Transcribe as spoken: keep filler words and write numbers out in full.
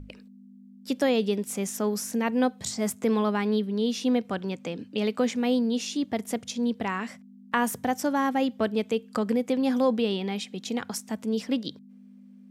Tito jedinci jsou snadno přestimulovaní vnějšími podněty, jelikož mají nižší percepční práh a zpracovávají podněty kognitivně hlouběji než většina ostatních lidí.